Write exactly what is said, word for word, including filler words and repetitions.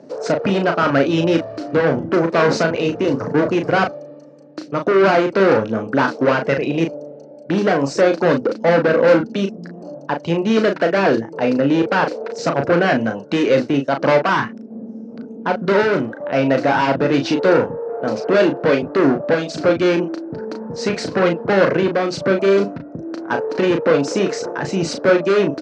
sa pinakamainit noong two thousand eighteen rookie draft. Nakuha ito ng Blackwater Elite bilang second overall pick at hindi nagtagal ay nalipat sa koponan ng T N T Katropa. At doon ay nag-a-average ito ng twelve point two points per game, six point four rebounds per game, at three point six assists per game.